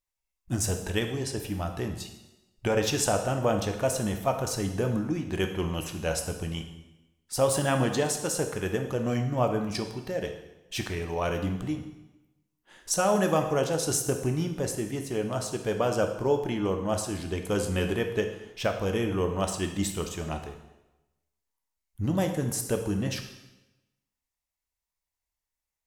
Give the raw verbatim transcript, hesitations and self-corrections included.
Însă trebuie să fim atenți, deoarece Satan va încerca să ne facă să-i dăm lui dreptul nostru de a stăpâni sau să ne amăgească să credem că noi nu avem nicio putere și că el o are din plin. Sau ne va încuraja să stăpânim peste viețile noastre pe baza propriilor noastre judecăți nedrepte și a părerilor noastre distorsionate. Numai când stăpânești